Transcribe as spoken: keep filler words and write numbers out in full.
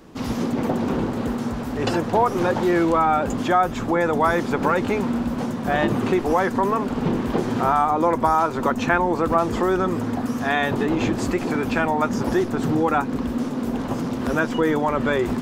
It's important that you uh, judge where the waves are breaking and keep away from them. Uh, a lot of bars have got channels that run through them, and you should stick to the channel that's the deepest water, and that's where you want to be.